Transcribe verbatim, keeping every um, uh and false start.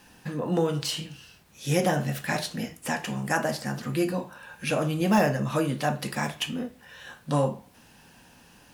Mąci. Jeden we w karczmie zaczął gadać na drugiego, że oni nie mają nam chodzić do tamtej karczmy, bo